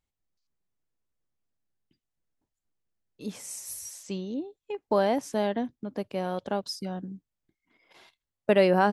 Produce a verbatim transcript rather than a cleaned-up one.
Y sí, puede ser, no te queda otra opción. Pero ibas